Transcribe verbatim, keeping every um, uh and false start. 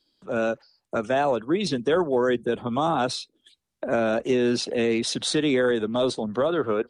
uh, a valid reason. They're worried that Hamas uh, is a subsidiary of the Muslim Brotherhood,